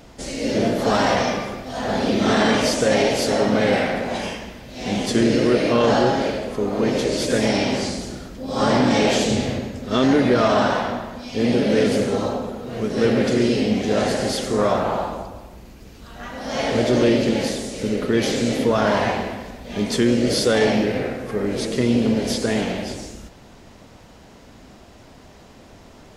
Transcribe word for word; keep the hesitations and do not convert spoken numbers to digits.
to the flag of the United States of America, and to the republic for which it stands, one nation, under God, indivisible, with liberty and justice for all. I pledge allegiance to the Christian flag and to the Savior, for whose kingdom it stands,